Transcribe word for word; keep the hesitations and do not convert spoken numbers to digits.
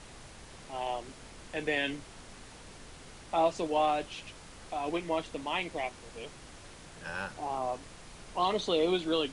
Um, and then I also watched, I uh, went and watched the Minecraft movie. Ah. Um, honestly, it was really